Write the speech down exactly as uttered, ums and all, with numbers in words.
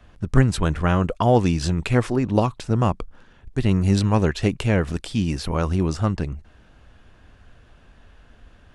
The prince went round all these and carefully locked them up, bidding his mother take care of the keys while he was hunting.